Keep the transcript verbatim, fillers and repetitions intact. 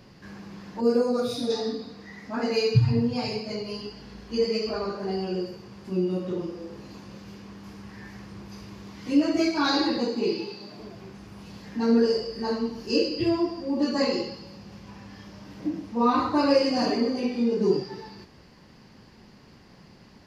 ഓരോ വർഷവും വളരെ ഭംഗിയായി തന്നെ ഇതിന്റെ പ്രവർത്തനങ്ങൾ മുന്നോട്ട് കൊണ്ടുപോകും. ഇന്നത്തെ കാലഘട്ടത്തിൽ നമ്മൾ ഏറ്റവും കൂടുതൽ വാർത്തകളിൽ നിറഞ്ഞു നിൽക്കുന്നതും